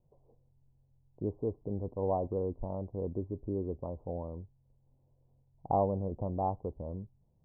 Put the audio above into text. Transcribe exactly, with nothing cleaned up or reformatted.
The assistant at the library counter had disappeared with my form. Alwyn had come back with him.